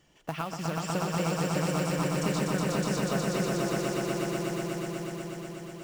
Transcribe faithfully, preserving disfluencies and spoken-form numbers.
The houses are so big that there's competition.